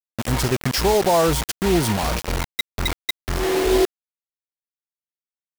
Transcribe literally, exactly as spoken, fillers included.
into the Control Bars Tools module.